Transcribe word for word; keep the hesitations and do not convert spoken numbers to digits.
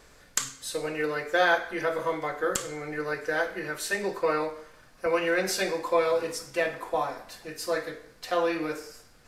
So when you're like that, you have a humbucker, and when you're like that, you have single coil, and when you're in single coil, it's dead quiet. It's like a telly with